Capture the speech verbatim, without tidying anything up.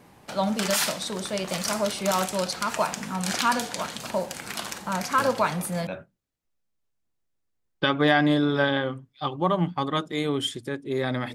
隆鼻的手术，所以等一下会需要做插管。那我们插的管口，啊、呃，插的管子呢？ طب يعني الأخبار المحاضرات إيه والشتات إيه يعني